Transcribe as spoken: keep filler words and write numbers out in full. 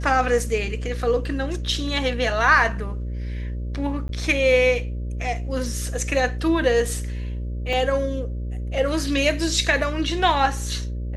palavras dele, que ele falou que não tinha revelado porque é, os, as criaturas eram, eram os medos de cada um de nós.